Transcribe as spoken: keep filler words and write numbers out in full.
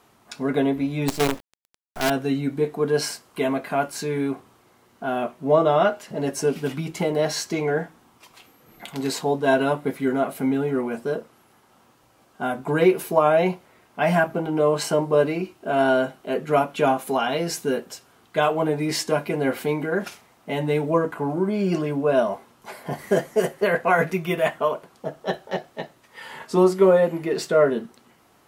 we're going to be using uh, the ubiquitous Gamakatsu uh, one aught, and it's a, the B ten S Stinger. I'll just hold that up if you're not familiar with it. Uh, great fly. I happen to know somebody uh, at Drop Jaw Flies that got one of these stuck in their finger, and they work really well. They're hard to get out. So let's go ahead and get started.